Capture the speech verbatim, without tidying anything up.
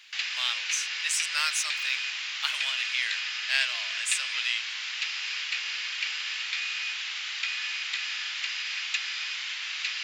models. This is not something I want to hear at all as somebody...